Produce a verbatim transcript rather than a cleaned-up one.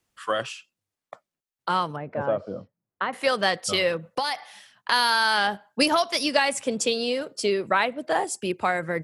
fresh. Oh my gosh. That's how I feel. I feel that too. Oh. But uh, we hope that you guys continue to ride with us, be part of our